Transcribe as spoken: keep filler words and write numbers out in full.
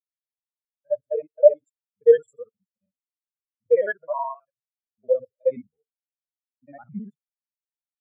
that they faced their circumstances, their God was able. Now,